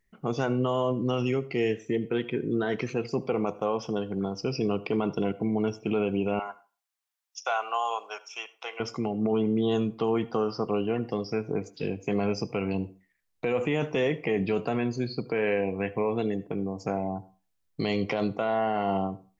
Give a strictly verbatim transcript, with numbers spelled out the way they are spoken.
O sea, no, no digo que siempre hay que, hay que ser súper matados en el gimnasio, sino que mantener como un estilo de vida sano, donde sí tengas como movimiento y todo ese rollo, entonces, este, se me hace súper bien. Pero fíjate que yo también soy súper de juegos de Nintendo, o sea, me encanta.